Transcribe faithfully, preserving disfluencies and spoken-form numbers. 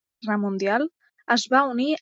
Guerra Mundial es va unir